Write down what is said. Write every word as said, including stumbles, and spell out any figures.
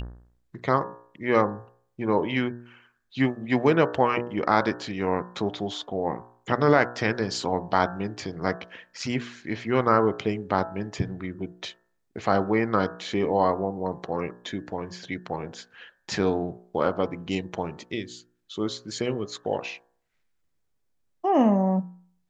You can't, you, um, you know, you you you win a point, you add it to your total score. Kind of like tennis or badminton. Like, see if if you and I were playing badminton, we would, if I win, I'd say, oh, I won one point, two points, three points, till whatever the game point is. So it's the same with squash. Hmm.